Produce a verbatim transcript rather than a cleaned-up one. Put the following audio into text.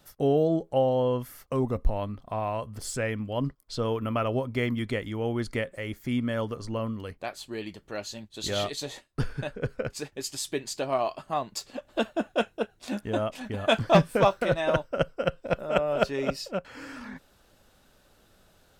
all of Ogerpon are the same one. So no matter what game you get, you always get a female that's lonely. That's really depressing. So it's, yeah. a, it's, a, it's, a, it's the spinster hunt. yeah, yeah. Oh, fucking hell. Oh, jeez.